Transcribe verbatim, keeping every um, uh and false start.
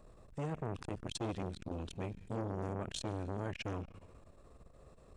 The Admiralty proceedings towards me, normally much sooner than I shall.